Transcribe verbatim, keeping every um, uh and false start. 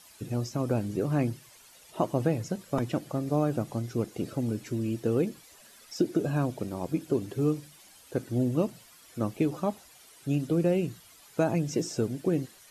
theo sau đoàn diễu hành. Họ có vẻ rất coi trọng con voi và con chuột thì không được chú ý tới. Sự tự hào của nó bị tổn thương. Thật ngu ngốc, nó kêu khóc. Nhìn tôi đây, và anh sẽ sớm quên